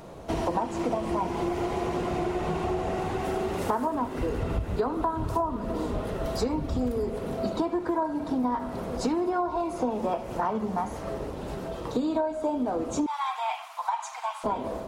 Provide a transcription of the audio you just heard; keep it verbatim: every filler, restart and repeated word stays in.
お待ちください。まもなくよんばんホームに準急池袋行きがじゅう両編成で参ります。黄色い線の内側でお待ちください。